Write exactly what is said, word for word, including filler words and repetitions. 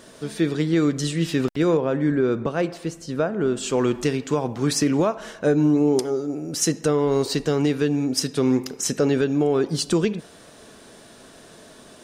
De février au dix-huit février aura lieu le Bright Festival sur le territoire bruxellois. Euh, c'est un, c'est un événement, c'est un, c'est un événement historique.